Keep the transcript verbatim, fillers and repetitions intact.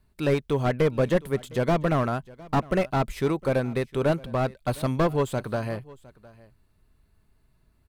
ਲਈ ਤੁਹਾਡੇ ਬਜਟ ਵਿੱਚ ਜਗ੍ਹਾ ਬਣਾਉਣਾ ਆਪਣੇ ਆਪ ਸ਼ੁਰੂ ਕਰਨ ਦੇ ਤੁਰੰਤ ਬਾਅਦ ਅਸੰਭਵ ਹੋ ਸਕਦਾ ਹੈ।